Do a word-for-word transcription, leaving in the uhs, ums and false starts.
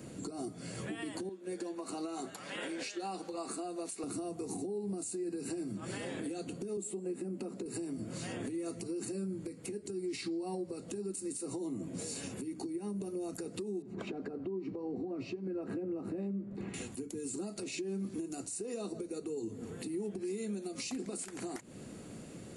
ומכל נגע ומחלה, וישלח ברכה והצלחה בכל מעשה ידיכם, וידבר שונאיכם תחתיכם, ויעטרכם בכתר ישועה ובתרץ ניצחון, ויקוים בנו הכתוב שהקדוש ברוך הוא השם מלחם לכם, ובעזרת השם ננצח בגדול. תהיו בריאים ונמשיך בשמחה.